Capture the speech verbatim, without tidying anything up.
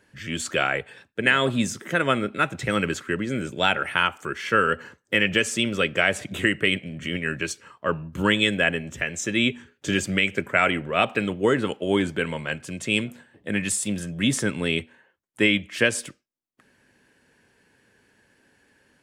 juice guy. But now he's kind of on the, not the tail end of his career, but he's in his latter half for sure. And it just seems like guys like Gary Payton Junior just are bringing that intensity to just make the crowd erupt. And the Warriors have always been a momentum team. And it just seems recently they just